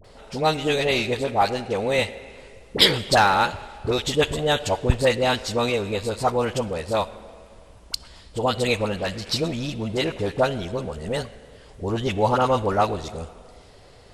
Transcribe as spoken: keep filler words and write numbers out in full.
중앙지정위원회 의결서를 받은 경우에 자, 그 지적진약 조건서에 대한 지방의 의결서 사본을 첨부해서 조관청에 보낸다든지 지금 이 문제를 결정하는 이유가 뭐냐면 오로지 뭐 하나만 보려고 지금